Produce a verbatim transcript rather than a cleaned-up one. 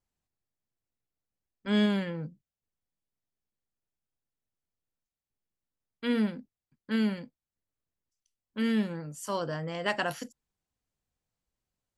うん、うん、うん、うん、そうだね。だからふ